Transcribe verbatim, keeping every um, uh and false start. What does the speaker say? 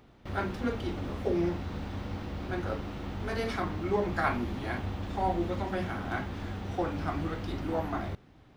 มันธุรกิจคงมันก็ไม่ได้ทำร่วมกันอย่างเงี้ยพ่อกูก็ต้องไปหาคนทำธุรกิจร่วมใหม่